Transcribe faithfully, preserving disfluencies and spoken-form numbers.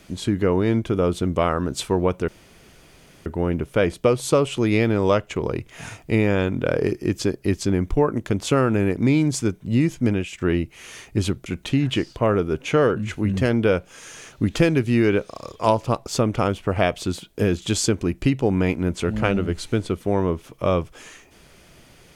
who go into those environments for what they're going to face, both socially and intellectually. And uh, it's a, it's an important concern, and it means that youth ministry is a strategic yes. part of the church. Mm-hmm. We tend to we tend to view it all t- sometimes perhaps as, as just simply people maintenance or mm. kind of expensive form of, of